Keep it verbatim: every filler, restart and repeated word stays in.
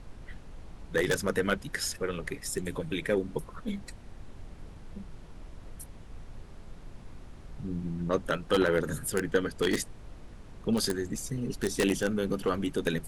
De ahí las matemáticas fueron lo que se me complicaba un poco. No tanto, la verdad. Ahorita me estoy, ¿cómo se les dice? Especializando en otro ámbito de la